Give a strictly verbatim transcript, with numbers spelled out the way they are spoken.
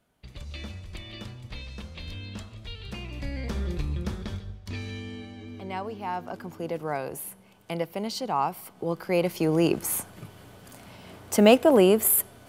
And now we have a completed rose. And to finish it off, we'll create a few leaves. To make the leaves,